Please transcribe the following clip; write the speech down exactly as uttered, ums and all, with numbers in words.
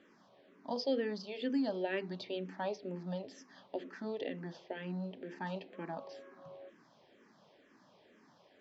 Also, there is usually a lag between price movements of crude and refined refined products.